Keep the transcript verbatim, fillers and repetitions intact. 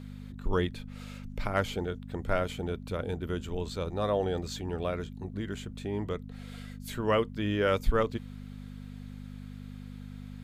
great, passionate, compassionate uh, individuals, uh, not only on the senior leadership team, but throughout the uh, throughout the